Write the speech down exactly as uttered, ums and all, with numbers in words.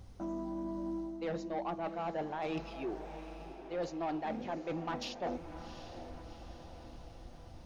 There's no other God like you. There's none that can be matched up.